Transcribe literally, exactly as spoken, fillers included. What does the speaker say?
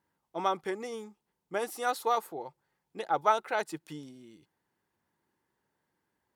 ɔmampanin, mansiasoafoɔ ne abankrakye pii.